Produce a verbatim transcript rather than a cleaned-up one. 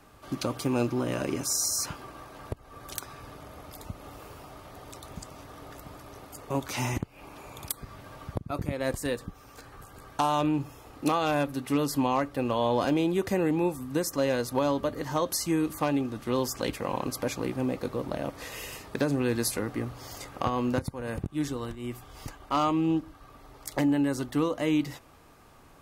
document layer, yes. Okay. Okay, that's it. Um, now I have the drills marked and all. I mean, you can remove this layer as well, but it helps you finding the drills later on, especially if you make a good layout. It doesn't really disturb you. Um, that's what I usually leave. Um, and then there's a drill aid.